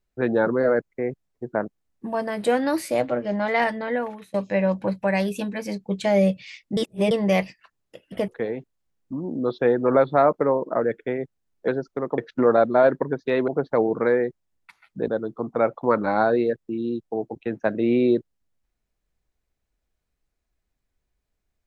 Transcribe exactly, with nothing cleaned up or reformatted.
enseñarme a ver qué, qué tal. Bueno, yo no sé porque no la, no lo uso, pero pues por ahí siempre se escucha de, de Tinder. Que, Ok. Mm, no sé, no la he usado, pero habría que, a veces creo que explorarla, a ver, porque sí hay uno que se aburre de, de no encontrar como a nadie, así, como con quién salir.